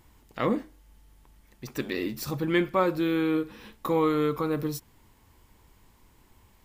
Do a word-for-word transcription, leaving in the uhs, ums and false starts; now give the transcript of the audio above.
Ah ouais? Mais, t'as- mais tu te rappelles même pas de. Quand, euh, quand on appelle ça.